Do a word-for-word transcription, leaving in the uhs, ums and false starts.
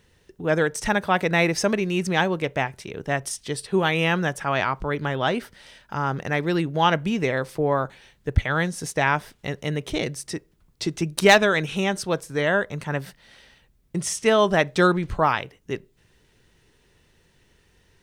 Whether it's ten o'clock at night, if somebody needs me, I will get back to you. That's just who I am. That's how I operate my life. Um, and I really want to be there for the parents, the staff, and, and the kids to, to together enhance what's there and kind of instill that Derby pride that